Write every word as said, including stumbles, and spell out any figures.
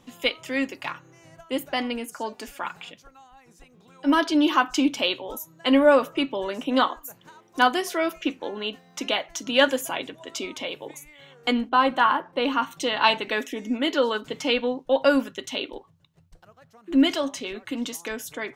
to fit through the gap. This bending is called diffraction. Imagine you have two tables and a row of people linking arms. Now this row of people need to get to the other side of the two tables, and by that they have to either go through the middle of the table or over the table. The middle two can just go straight